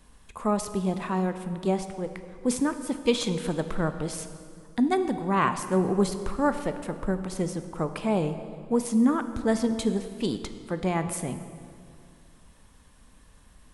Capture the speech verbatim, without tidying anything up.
The cross we had hired from Guestwick was not sufficient for the purpose, and then the grass, though it was perfect for purposes of croquet, was not pleasant to the feet for dancing.